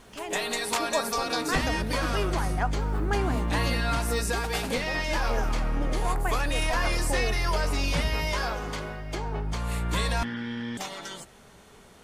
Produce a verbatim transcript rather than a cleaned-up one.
แค่นี้ทุกคนคนมากแต่มันไม่ไหวแล้วไม่ไหวมึงต้องไปเก็บกับกู